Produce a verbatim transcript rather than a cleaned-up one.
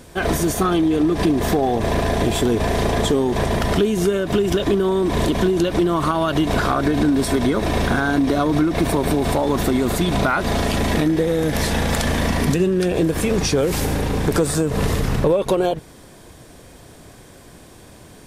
That's the sign you're looking for, actually. So please, uh, please let me know. Please let me know how I did, how I did in this video, and I will be looking for, for forward for your feedback. And uh, within uh, in the future, because uh, I work on it.